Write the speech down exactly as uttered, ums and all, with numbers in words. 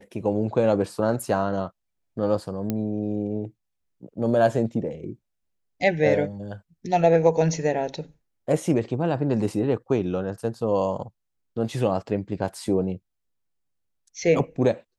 perché comunque una persona anziana, non lo so, non mi... non me la sentirei. È vero, Eh, non l'avevo considerato. eh sì, perché poi alla fine il desiderio è quello, nel senso non ci sono altre implicazioni. Sì, Oppure